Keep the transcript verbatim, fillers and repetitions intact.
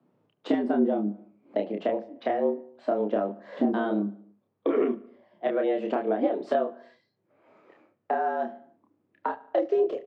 Chan Sung Jung. Thank you, Chan, Chan Sung Jung. Um, everybody knows you're talking about him. So, uh, I, I think